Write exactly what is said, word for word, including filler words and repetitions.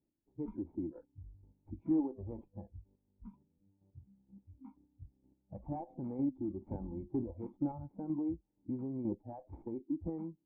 Hitch receiver. Secure with a hitch pin. Attach the main tube assembly to the hitch mount assembly using the attached safety pin